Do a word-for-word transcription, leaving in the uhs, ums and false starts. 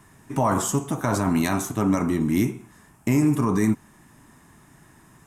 Poi sotto casa mia, sotto il mio Airbnb, entro dentro